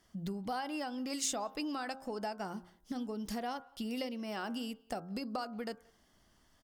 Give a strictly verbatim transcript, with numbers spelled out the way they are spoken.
ದುಬಾರಿ ಅಂಗಡಿಲಿ ಶಾಪಿಂಗ್ ಮಾಡೋಕ್ಕೆ ಹೋದಾಗ ನಂಗೊಂಥರ ಕೀಳರಿಮೆ ಆಗಿ ತಬ್ಬಿಬ್ಬಾಗ್ಬಿಡತ್ತೆ.